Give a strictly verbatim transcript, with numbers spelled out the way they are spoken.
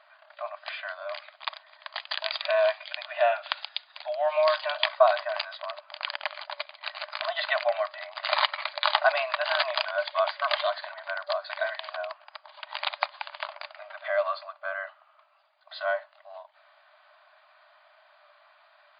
Don't know for sure though. Next pack, I think we have four more, or five counting this one. Let me just get one more pink. I mean, this isn't even the best box. Purple Shock's gonna be a better box, like I already know. I think the parallels look better. I'm sorry.